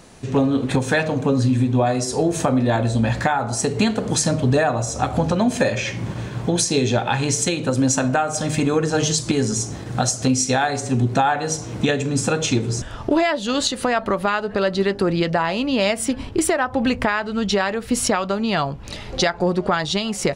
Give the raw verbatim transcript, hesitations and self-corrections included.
plano, que ofertam planos individuais ou familiares no mercado, setenta por cento delas a conta não fecha. Ou seja, a receita, as mensalidades são inferiores às despesas assistenciais, tributárias e administrativas. O reajuste foi aprovado pela diretoria da A N S e será publicado no Diário Oficial da União. De acordo com a agência,